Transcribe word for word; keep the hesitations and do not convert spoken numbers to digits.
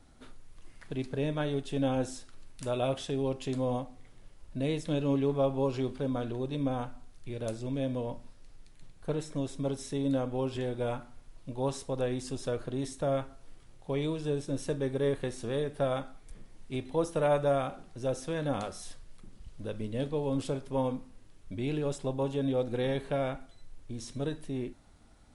Pripremajući nas da lakše uočimo neizmjernu ljubav Božju prema ljudima i razumemo krsnu smrt Sina Božjega, Gospoda Isusa Hrista, koji uzeo na sebe grehe sveta i postrada za sve nas, da bi njegovom žrtvom bili oslobođeni od greha i smrti